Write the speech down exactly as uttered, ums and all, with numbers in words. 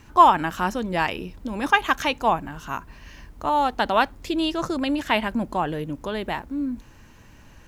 ก่อนนะคะส่วนใหญ่หนูไม่ค่อยทักใครก่อนนะคะก็แต่แต่ว่าที่นี่ก็คือไม่มีใครทักหนูก่อนเลยหนูก็เลยแบบ